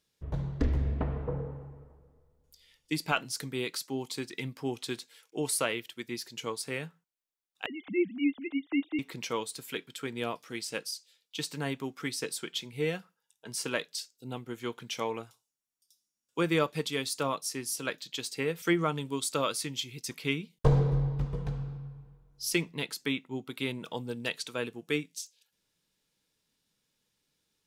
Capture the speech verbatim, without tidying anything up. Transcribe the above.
These patterns can be exported, imported, or saved with these controls here. And you can even use MIDI C C controls to flick between the art presets. Just enable preset switching here and select the number of your controller. Where the arpeggio starts is selected just here. Free running will start as soon as you hit a key. Sync next beat will begin on the next available beat.